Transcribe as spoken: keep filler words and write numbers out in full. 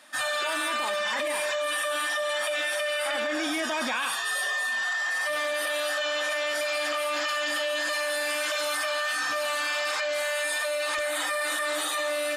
让我找茶去。二分之一到家。